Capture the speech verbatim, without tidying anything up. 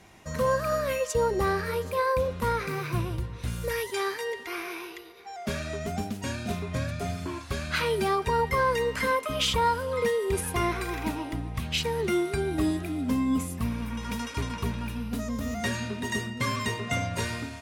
歌儿就那样白，那样白，还要我往他的手里塞，手里塞。